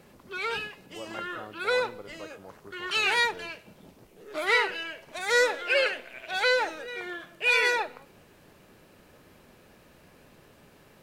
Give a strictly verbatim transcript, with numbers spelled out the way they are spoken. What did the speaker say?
what might sound boring, but it's like the most crucial thing.